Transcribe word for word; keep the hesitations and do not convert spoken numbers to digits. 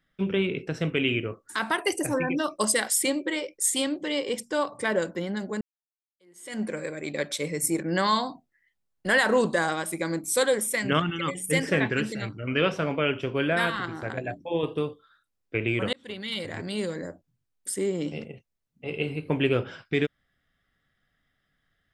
siempre estás en peligro. Aparte estás Así hablando, que... o sea, siempre, siempre esto, claro, teniendo en cuenta el centro de Bariloche, es decir, no, no la ruta, básicamente, solo el centro. No, no, no, el centro, el centro, el centro no... donde vas a comprar el chocolate, nah, te sacas la foto, peligroso. Poné primera, amigo, la... sí. Es, es, es complicado, pero